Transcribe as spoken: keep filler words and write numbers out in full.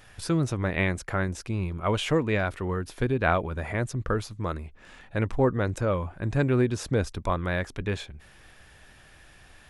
Pursuance of my aunt's kind scheme, I was shortly afterwards fitted out with a handsome purse of money and a portmanteau, and tenderly dismissed upon my expedition.